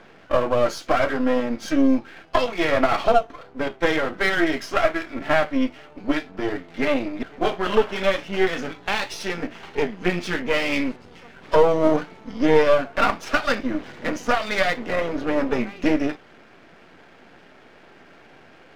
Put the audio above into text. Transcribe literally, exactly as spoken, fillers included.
of uh, Spider-Man two. Oh yeah, and I hope that they are very excited and happy with their game. What we're looking at here is an action adventure game. Oh yeah, and I'm telling you, Insomniac Games, man, they did it.